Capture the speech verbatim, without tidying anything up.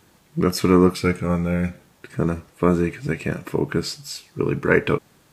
That's what it looks like on there. It's kind of fuzzy because I can't focus. It's really bright out.